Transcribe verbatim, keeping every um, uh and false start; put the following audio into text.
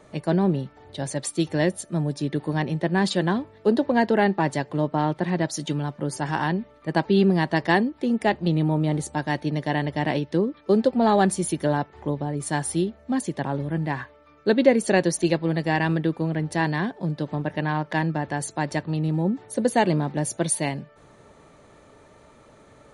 ekonomi, Joseph Stiglitz memuji dukungan internasional untuk pengaturan pajak global terhadap sejumlah perusahaan, tetapi mengatakan tingkat minimum yang disepakati negara-negara itu untuk melawan sisi gelap globalisasi masih terlalu rendah. Lebih dari seratus tiga puluh negara mendukung rencana untuk memperkenalkan batas pajak minimum sebesar lima belas persen.